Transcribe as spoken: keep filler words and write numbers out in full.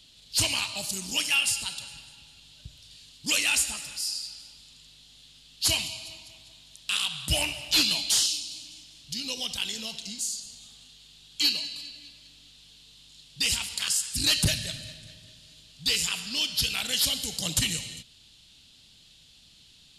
Some are of a royal stature. Royal status. Some are born Enochs. Do you know what an Enoch is? Enoch. They have castrated them. They have no generation to continue.